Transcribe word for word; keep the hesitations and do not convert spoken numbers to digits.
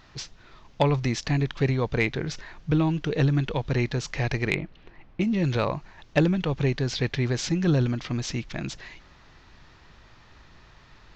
All of these standard query operators belong to element operators category. In general, element operators retrieve a single element from a sequence.